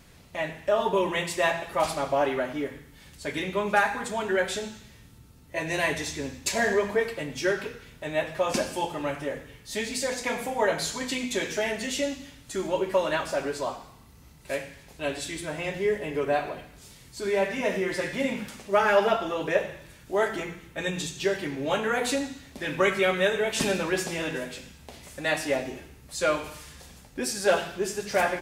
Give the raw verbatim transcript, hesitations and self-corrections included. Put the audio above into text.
and elbow wrench that across my body right here. So I get him going backwards one direction, and then I'm just going to turn real quick and jerk it, and that causes that fulcrum right there. As soon as he starts to come forward, I'm switching to a transition to what we call an outside wrist lock. Okay? And I just use my hand here and go that way. So the idea here is I get him riled up a little bit, work him, and then just jerk him one direction, then break the arm in the other direction, and the wrist in the other direction. And that's the idea. So this is, a, this is the traffic.